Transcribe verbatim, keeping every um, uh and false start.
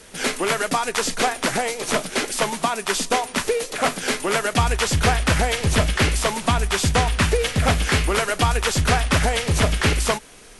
Well, everybody just clap your hands. Somebody just stomp the feet. Well, everybody just clap your hands. Somebody just stomp the feet. Well, everybody just clap your hands. Some